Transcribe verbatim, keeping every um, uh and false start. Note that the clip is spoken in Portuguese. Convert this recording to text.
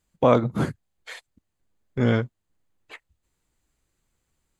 Pago. É.